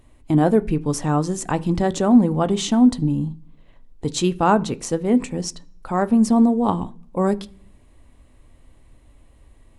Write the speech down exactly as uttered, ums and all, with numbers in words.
In other people's houses I can touch only what is shown to me, the chief objects of interest, carvings on the wall, or a